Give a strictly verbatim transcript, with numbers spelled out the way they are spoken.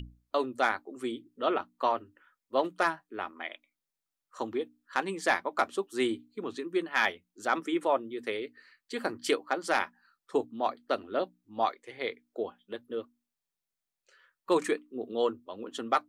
Ông ta cũng ví đó là con và ông ta là mẹ. Không biết khán thính giả có cảm xúc gì khi một diễn viên hài dám ví von như thế trước hàng triệu khán giả thuộc mọi tầng lớp, mọi thế hệ của đất nước. Câu chuyện ngụ ngôn và Nguyễn Xuân Bắc